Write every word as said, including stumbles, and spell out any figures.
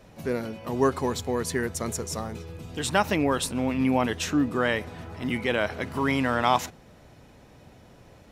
Been a, a workhorse for us here at Sunset Signs. There's nothing worse than when you want a true gray and you get a, a green or an off